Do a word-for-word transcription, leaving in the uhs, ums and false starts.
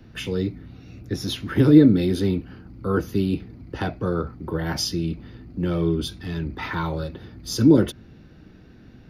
actually is this really amazing earthy, pepper, grassy nose and palate, similar to